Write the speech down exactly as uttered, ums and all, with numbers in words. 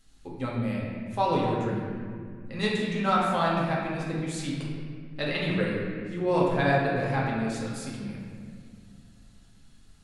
Young man, follow your dream, and if you do not find the happiness that you seek, at any rate, you will have had the happiness of seeking it.